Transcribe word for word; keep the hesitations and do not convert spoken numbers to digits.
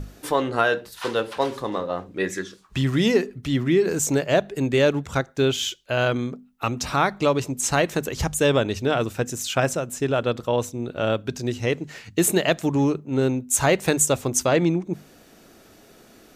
Von halt, von der Frontkamera mäßig. BeReal, BeReal ist eine App, in der du praktisch ähm, am Tag, glaube ich, ein Zeitfenster, ich habe selber nicht, ne, also falls ich jetzt Scheiße erzähle da draußen, äh, bitte nicht haten, ist eine App, wo du ein Zeitfenster von zwei Minuten